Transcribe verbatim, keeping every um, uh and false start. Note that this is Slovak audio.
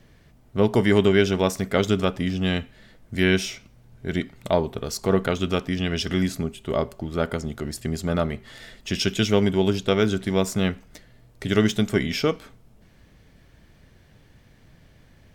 Veľkou výhodou je, že vlastne každé dva týždne vieš, alebo teda skoro každé dva týždne vieš releasenúť tú appku zákazníkovi s tými zmenami. Čiže čo je tiež veľmi dôležitá vec, že ty vlastne, keď robíš ten tvoj e-shop,